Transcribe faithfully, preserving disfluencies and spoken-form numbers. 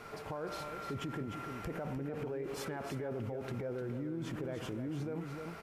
parts that you can pick up, manipulate, snap together, bolt together, use. You could actually use them.